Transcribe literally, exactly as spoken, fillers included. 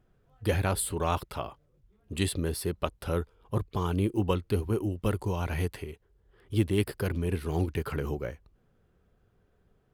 گہرا سوراخ تھا جس میں سے پتھر اور پانی ابلتے ہوئے اوپر کو آ رہے تھے۔ یہ دیکھ کر میرے رونگٹے کھڑے ہو گئے۔